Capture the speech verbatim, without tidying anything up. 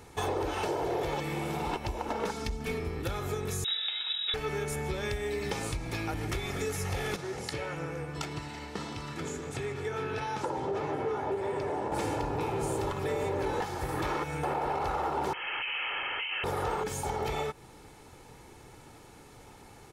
Nothing's to this place. I need this every time. You should take your life off my hands. Someday I'll find close to me.